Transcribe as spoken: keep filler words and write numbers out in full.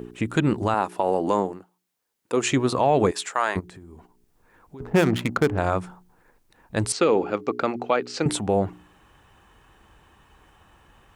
She couldn't laugh all alone, though she was always trying to. With him she could have, and so have become quite sensible.